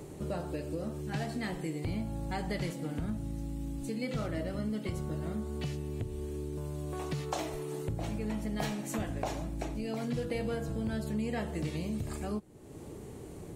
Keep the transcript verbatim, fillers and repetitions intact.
ಉಪ್ಪು ಹಾಕಬೇಕು. ಅರಶಿನ ಹಾಕ್ತಿದ್ದೀನಿ ಅರ್ಧ ಟೀ ಸ್ಪೂನು, ಚಿಲ್ಲಿ ಪೌಡರ್ ಒಂದು ಟೀ ಸ್ಪೂನು. ಈಗ ಇದನ್ನು ಚೆನ್ನಾಗಿ ಮಿಕ್ಸ್ ಮಾಡಬೇಕು. ಈಗ ಒಂದು ಟೇಬಲ್ ಸ್ಪೂನ್ ಅಷ್ಟು ನೀರು ಹಾಕ್ತಿದ್ದೀನಿ.